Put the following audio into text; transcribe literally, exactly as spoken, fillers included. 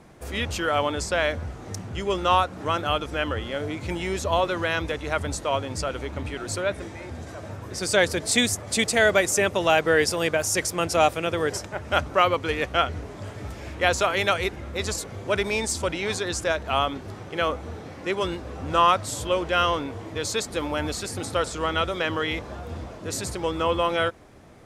Future, I want to say, you will not run out of memory. You know, you can use all the RAM that you have installed inside of your computer. So that's a major step. So sorry, so two two terabyte sample library is only about six months off. In other words, probably, yeah. Yeah. So you know, it it just what it means for the user is that um, you know they will not slow down their system when the system starts to run out of memory. The system will no longer